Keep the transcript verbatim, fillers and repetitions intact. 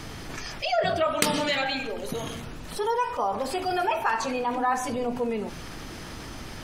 Io lo trovo un uomo meraviglioso. Sono d'accordo, secondo me è facile innamorarsi di uno come lui.